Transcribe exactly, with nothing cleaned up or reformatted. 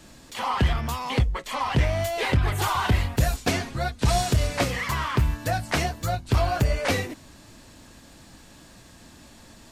Come on. Get retarded. Get retarded. Let's get retarded. Let's get retarded.